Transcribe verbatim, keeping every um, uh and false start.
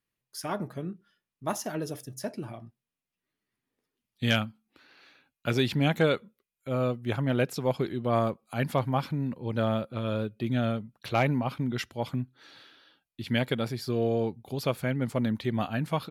sagen können, was sie alles auf dem Zettel haben. Ja, also ich merke, äh, wir haben ja letzte Woche über einfach machen oder äh, Dinge klein machen gesprochen. Ich merke, dass ich so großer Fan bin von dem Thema einfach